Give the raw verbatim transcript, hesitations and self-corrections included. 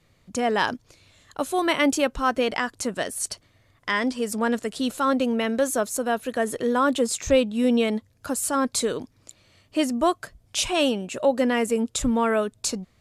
Dela, a former anti-apartheid activist, and he's one of the key founding members of South Africa's largest trade union, COSATU. His book, Change, Organizing Tomorrow Today,